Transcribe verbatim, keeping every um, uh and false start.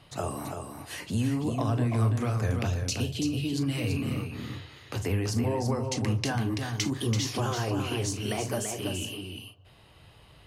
So, you honor your brother by taking his name, but there is more work to be done to enshrine his legacy.